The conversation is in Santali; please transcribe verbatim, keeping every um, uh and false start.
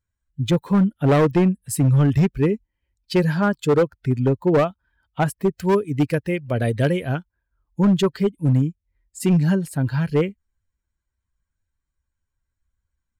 ᱡᱚᱠᱷᱚᱱ ᱟᱞᱟᱩᱫᱫᱤᱱ ᱥᱤᱝᱦᱚᱞ ᱰᱷᱤᱯ ᱨᱮ ᱪᱮᱨᱦᱟ ᱪᱚᱨᱚᱠ ᱛᱤᱨᱞᱟᱹ ᱠᱚᱣᱟᱜ ᱚᱥᱛᱷᱤᱛᱣ ᱤᱫᱤᱠᱟᱛᱮ ᱵᱟᱰᱟᱭ ᱫᱟᱲᱮᱭᱟᱜᱼᱟ, ᱩᱱ ᱡᱚᱠᱷᱮᱡ ᱩᱱᱤ ᱥᱤᱝᱦᱚᱞ ᱥᱟᱸᱜᱷᱟᱨ ᱨᱮ